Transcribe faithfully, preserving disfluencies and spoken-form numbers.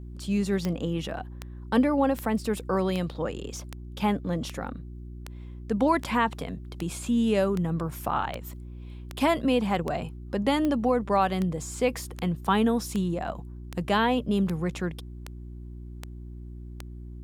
to users in Asia under one of Friendster's early employees, Kent Lindstrom. The board tapped him to be C E O number five. Kent made headway, but then the board brought in the sixth and final C E O, a guy named Richard.